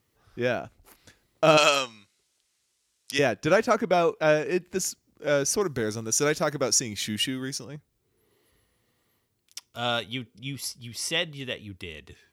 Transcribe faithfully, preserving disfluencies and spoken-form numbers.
Yeah. Um, yeah. Did I talk about uh, it? This uh, sort of bears on this. Did I talk about seeing Shoo Shoo recently? Uh, you you you said that you did.